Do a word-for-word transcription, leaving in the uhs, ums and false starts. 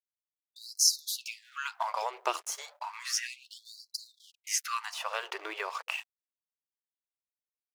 se déroule en grande partie au Muséum d'histoire naturelle de New York.